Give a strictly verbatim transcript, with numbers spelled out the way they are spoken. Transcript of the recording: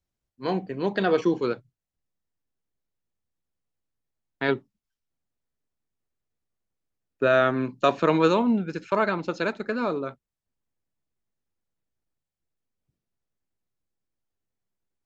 ممكن ممكن ابقى اشوفه ده. حلو. ده- طب في رمضان بتتفرج على مسلسلات وكده ولا؟